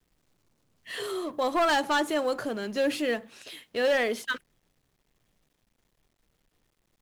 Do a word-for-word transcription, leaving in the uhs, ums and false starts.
我后来发现，我可能就是有点像，